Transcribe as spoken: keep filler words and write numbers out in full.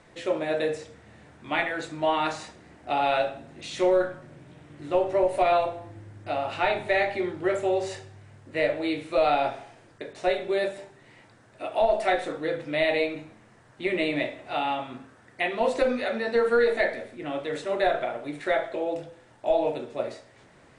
Methods, miner's moss, uh, short, low profile, uh, high vacuum riffles that we've uh, played with, uh, all types of ribbed matting, you name it. Um, and most of them, I mean, they're very effective. You know, there's no doubt about it. We've trapped gold all over the place.